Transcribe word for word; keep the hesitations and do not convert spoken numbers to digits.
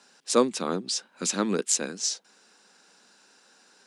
Sometimes, as Hamlet says,